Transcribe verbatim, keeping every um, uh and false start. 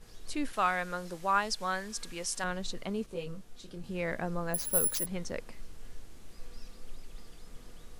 too far among the wise ones to be astonished at anything she can hear among us folks in Hintock.